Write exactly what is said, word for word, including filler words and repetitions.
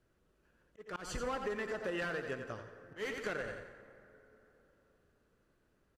एक आशीर्वाद देने का तैयार है जनता, वेट कर रहे हैं।